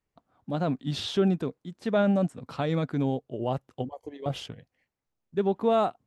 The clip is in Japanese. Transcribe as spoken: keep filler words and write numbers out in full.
まあ多分一緒にと、一番なんつうの、開幕のおわお祭りワッシュで。で、僕は